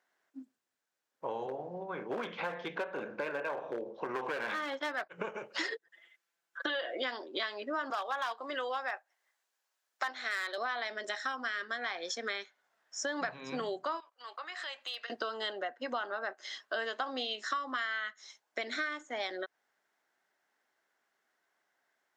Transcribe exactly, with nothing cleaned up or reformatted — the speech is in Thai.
โอ๊ย อุ๊ย แค่คิดก็ตื่นเต้นแล้วเนี่ย โอ้โฮ ขนลุกเลยนะ ใช่ ๆ แบบ คืออย่าง อย่างที่คุณบอกว่า เราก็ไม่รู้ว่าแบบ ปัญหาหรือว่าอะไรมันจะเข้ามาเมื่อไหร่ ใช่ไหม ซึ่งแอบือฮึ บหนูก็ หนูก็ไม่เคยตีเป็นตัวเงินแบบพี่บอลว่าแบบ เออ จะต้องมีเข้ามาเป็น ห้าแสน แล้ว